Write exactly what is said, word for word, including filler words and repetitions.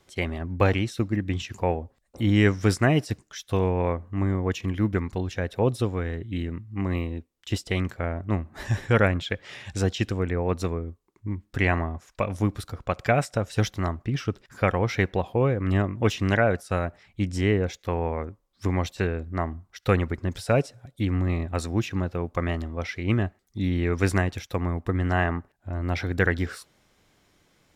теме, Борису Гребенщикову. И вы знаете, что мы очень любим получать отзывы, и мы частенько, ну, раньше зачитывали отзывы прямо в выпусках подкаста, все, что нам пишут, хорошее и плохое. Мне очень нравится идея, что вы можете нам что-нибудь написать, и мы озвучим это, упомянем ваше имя. И вы знаете, что мы упоминаем наших дорогих